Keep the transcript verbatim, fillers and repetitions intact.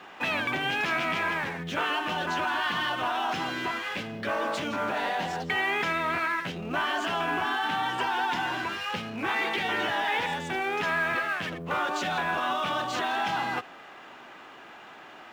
Driver, driver, go too fast. Miser, miser, make it last. Butcher, butcher.